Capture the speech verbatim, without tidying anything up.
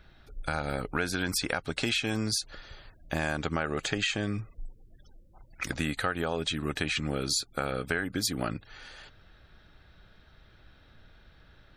uh, residency applications and my rotation. The cardiology rotation was a very busy one.